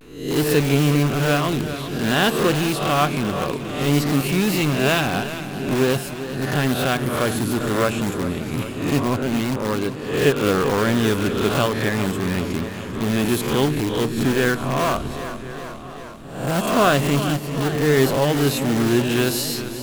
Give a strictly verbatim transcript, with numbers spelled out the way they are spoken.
it's a gaining of values. And that's what he's talking about. And he's confusing that with the kind of sacrifices that the Russians were making. You know what I mean? Or that Hitler or any of the totalitarians were making when they just killed people to their cause. That's why I think he, there is all this religious